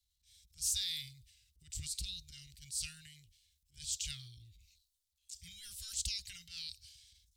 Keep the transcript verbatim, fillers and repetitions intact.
the saying which was told them concerning this child. When we were first talking about